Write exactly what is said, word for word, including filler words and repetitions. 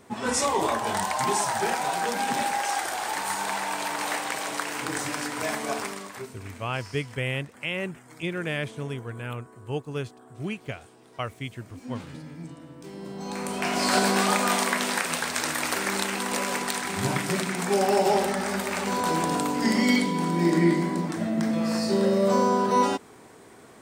Let's all welcome Miss Becca With the revived big band and internationally renowned vocalist Buika, our featured performers. Nothing more than feeling.